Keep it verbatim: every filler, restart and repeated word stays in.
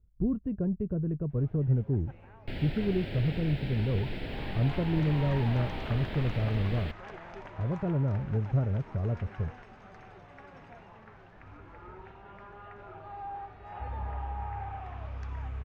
పూర్తి కంటి కదలిక పరిశోధనకు శిశువులు సహకరించడంలో అంతర్లీనంగా ఉన్న సమస్యల కారణంగా అవకలన నిర్ధారణ చాలా కష్టం.